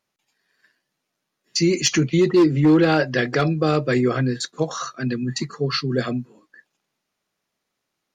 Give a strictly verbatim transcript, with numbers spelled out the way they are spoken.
Sie studierte Viola da gamba bei Johannes Koch an der Musikhochschule Hamburg.